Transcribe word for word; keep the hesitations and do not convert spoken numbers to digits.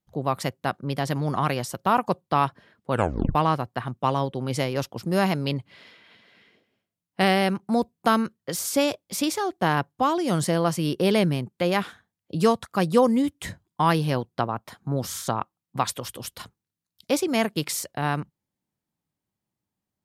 kuvaksi, että mitä se mun arjessa tarkoittaa. Voidaan palata tähän palautumiseen joskus myöhemmin. Ee, mutta se sisältää paljon sellaisia elementtejä, jotka jo nyt aiheuttavat mussa vastustusta. Esimerkiksi ää,